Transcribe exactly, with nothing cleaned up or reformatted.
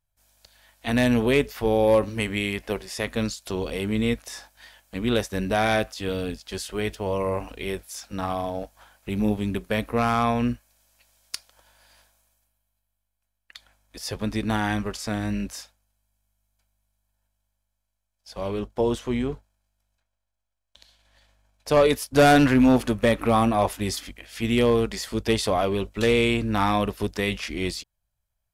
and then wait for maybe thirty seconds to a minute, maybe less than that. You just wait for it. Now removing the background. It's seventy-nine percent. So I will pause for you. So it's done. Remove the background of this video, this footage. So I will play now. The footage is